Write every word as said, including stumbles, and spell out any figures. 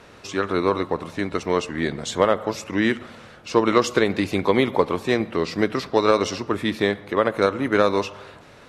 y alrededor de cuatrocientas nuevas viviendas. Se van a construir sobre los treinta y cinco mil cuatrocientos metros cuadrados de superficie que van a quedar liberados